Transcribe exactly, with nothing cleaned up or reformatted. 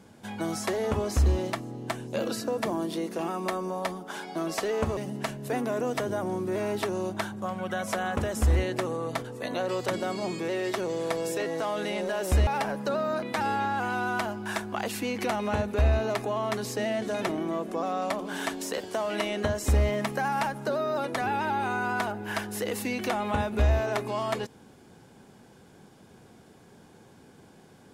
Não sei você, eu sou bom de cama, amor. Não sei você, vem garota, dá-me um beijo. Vamos dançar até cedo. Vem garota, dá-me um beijo. Cê tão linda, cê adora, mas fica mais bela quando senta no meu pau. Cê tão linda, senta toda. Cê fica mais bela quando